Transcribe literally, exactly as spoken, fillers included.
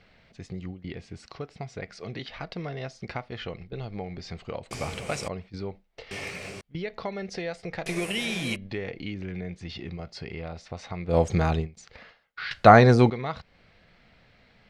Es ist Juli, es ist kurz nach sechs und ich hatte meinen ersten Kaffee schon. Bin heute Morgen ein bisschen früh aufgewacht, weiß auch nicht wieso. Wir kommen zur ersten Kategorie. Der Esel nennt sich immer zuerst. Was haben wir auf Merlins Steine so gemacht?